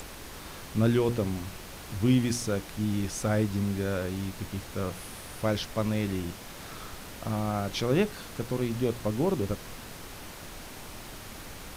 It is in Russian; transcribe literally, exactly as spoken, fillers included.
налетом вывесок и сайдинга, и каких-то фальш-панелей. А человек, который идет по городу, это